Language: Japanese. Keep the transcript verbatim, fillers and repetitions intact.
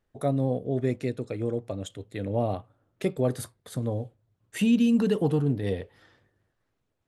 他の欧米系とかヨーロッパの人っていうのは、結構割とそその、フィーリングで踊るんで、